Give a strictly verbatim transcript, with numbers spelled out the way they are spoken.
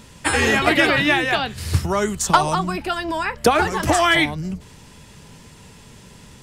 Yeah, we're going. Yeah, yeah. Proton. Oh, oh, we're going more? Don't Proton. point.